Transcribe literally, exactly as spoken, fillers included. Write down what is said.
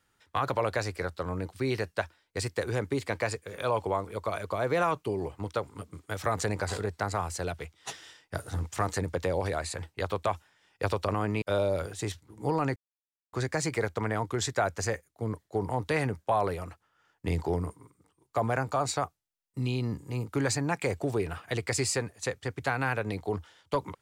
Mä oon aika paljon käsikirjoittanut niin kuin viihdettä ja sitten yhden pitkän käsi- elokuvan, joka, joka ei vielä ole tullut, mutta me Frantzenin kanssa yritetään saada se läpi. Ja Frantzenin Pete ohjaisi sen. Ja tota, ja tota noin, niin, öö, siis mulla niin, kun se käsikirjoittaminen on kyllä sitä, että se, kun, kun on tehnyt paljon niin kuin kameran kanssa, niin, niin kyllä sen näkee kuvina. Eli siis sen, se, se pitää nähdä niin kuin, to,